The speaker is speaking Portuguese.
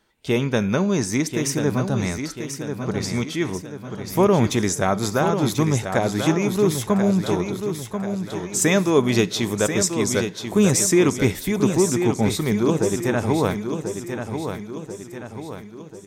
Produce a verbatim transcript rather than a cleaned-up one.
que ainda não existe esse levantamento. Por esse motivo, foram utilizados dados do mercado de livros como um todo, sendo o objetivo da pesquisa conhecer o perfil do público consumidor da literatura.